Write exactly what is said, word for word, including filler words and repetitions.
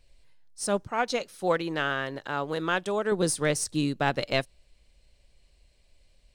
So Project forty-nine, uh, when my daughter was rescued by the F